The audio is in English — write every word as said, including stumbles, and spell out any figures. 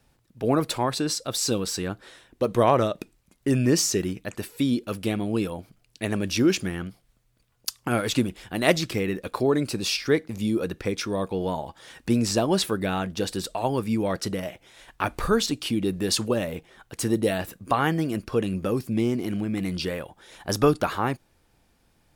born of Tarsus of Cilicia, but brought up in this city at the feet of Gamaliel, and am a Jewish man, Uh, excuse me, uneducated according to the strict view of the patriarchal law, being zealous for God just as all of you are today. I persecuted this way to the death, binding and putting both men and women in jail, as both the high